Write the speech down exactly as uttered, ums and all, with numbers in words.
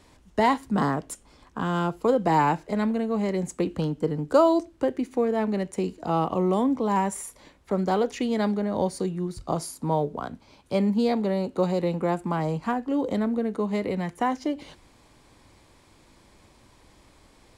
bath mat uh, for the bath, and I'm going to go ahead and spray paint it in gold. But before that, I'm going to take uh, a long glass from Dollar Tree, and I'm going to also use a small one. And here I'm going to go ahead and grab my hot glue, and I'm going to go ahead and attach it.